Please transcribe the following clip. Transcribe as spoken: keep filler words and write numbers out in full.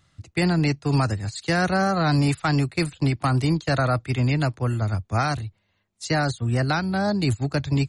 Antim-piainana eto Madagasikara raha ny faneho-kevitry ny mpandinika raharaham-pirenena Paul Rabary tsy azo ialana ny vokatry ny